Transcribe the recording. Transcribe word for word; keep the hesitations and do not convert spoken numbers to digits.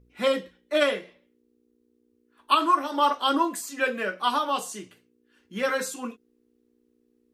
հետ է, անոր համար անոնք սիրելներ, ահավասիկ, երեսուն